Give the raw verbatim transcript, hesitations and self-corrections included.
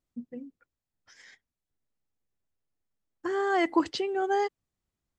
Ah, é curtinho, né?